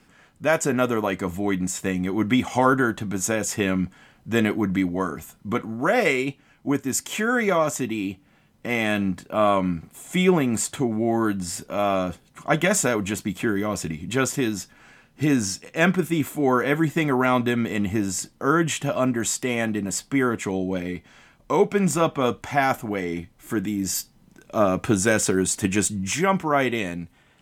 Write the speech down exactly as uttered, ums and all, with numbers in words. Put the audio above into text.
that's another like avoidance thing. It would be harder to possess him than it would be worth. But Rey, with his curiosity and um, feelings towards, uh, I guess that would just be curiosity, just his his empathy for everything around him and his urge to understand in a spiritual way, opens up a pathway for these uh, possessors to just jump right in